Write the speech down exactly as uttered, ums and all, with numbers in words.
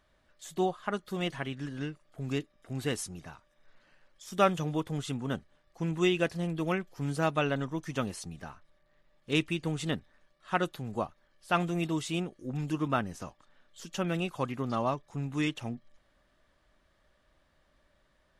수도 하르툼의 다리를 봉쇄했습니다. 수단 정보통신부는 군부의 이 같은 행동을 군사반란으로 규정했습니다. 에이피통신은 하르툼과 쌍둥이 도시인 옴두르만에서 수천 명이 거리로 나와 군부의 정...